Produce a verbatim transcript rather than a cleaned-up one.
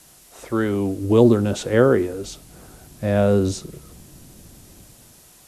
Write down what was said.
through wilderness areas as